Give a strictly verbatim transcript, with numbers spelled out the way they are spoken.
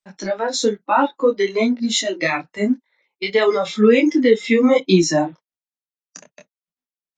attraverso il parco dell'Englischer Garten ed è un affluente del fiume Isar.